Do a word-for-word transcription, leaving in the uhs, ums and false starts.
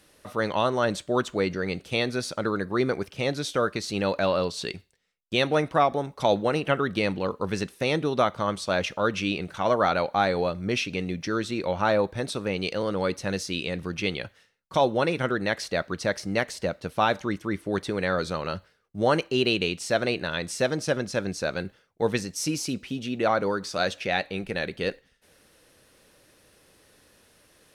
offering online sports wagering in Kansas under an agreement with Kansas Star Casino, L L C. Gambling problem? Call one eight hundred gambler or visit fanduel.com slash RG in Colorado, Iowa, Michigan, New Jersey, Ohio, Pennsylvania, Illinois, Tennessee, and Virginia. Call one eight hundred next step or text NEXTSTEP to five three three four two in Arizona, one eight eight eight seven eight nine seven seven seven seven, or visit ccpg.org slash chat in Connecticut.